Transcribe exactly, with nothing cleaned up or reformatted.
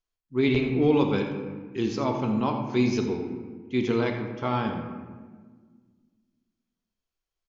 Reading all of it is often not feasible due to lack of time.